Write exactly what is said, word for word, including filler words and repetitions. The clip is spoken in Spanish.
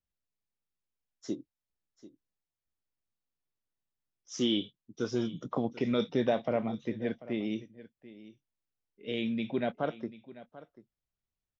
Sí, sí, sí. Entonces, como que no te da para mantenerte en ninguna parte.